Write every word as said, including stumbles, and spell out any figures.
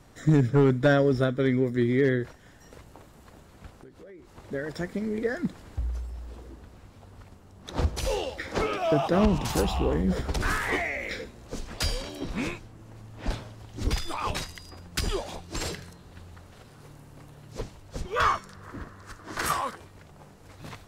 That was happening over here. Like, wait, they're attacking me again? But that was the first wave.